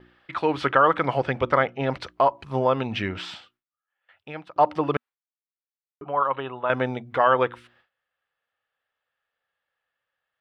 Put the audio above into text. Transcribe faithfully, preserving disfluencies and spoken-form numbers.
the cloves, the garlic, and the whole thing, but then I amped up the lemon juice. Amped up the lemon more of a lemon garlic